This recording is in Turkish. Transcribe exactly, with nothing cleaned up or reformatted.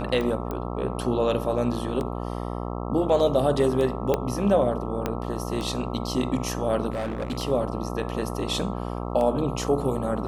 ev yapıyorduk. Böyle tuğlaları falan diziyorduk. Bu bana daha cezbe... Bizim de vardı bu arada PlayStation iki, üç vardı galiba. iki vardı bizde PlayStation. Abim çok oynardı.